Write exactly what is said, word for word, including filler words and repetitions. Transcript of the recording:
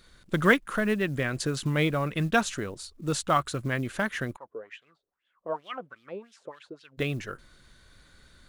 The great credit advances made on industrials, the stocks of manufacturing corporations, were one of the main sources of danger.